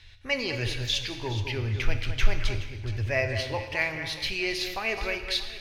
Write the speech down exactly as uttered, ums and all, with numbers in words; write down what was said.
Many of us have struggled during twenty twenty with the various lockdowns, tiers, fire breaks